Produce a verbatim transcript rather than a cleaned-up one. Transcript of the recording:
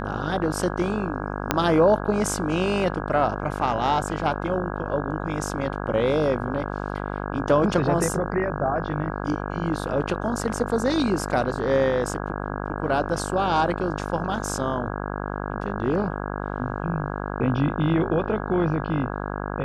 na área, você tem maior conhecimento para falar, você já tem algum, algum conhecimento prévio, né? Então eu te aconselho... Você já tem propriedade, né? Isso, eu te aconselho você fazer isso, cara. É, você procurar da sua área que é de formação, entendeu? Entendi. E outra coisa que